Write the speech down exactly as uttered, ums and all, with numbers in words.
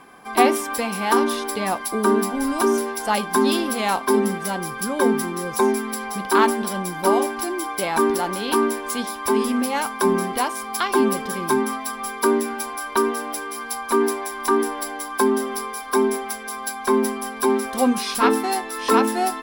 Es beherrscht der Obolus seit jeher unseren Globulus. Mit anderen Worten, der Planet sich primär um das eine dreht. Drum schaffe, schaffe